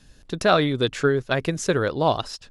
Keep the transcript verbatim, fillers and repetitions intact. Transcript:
To tell you the truth, I consider it lost.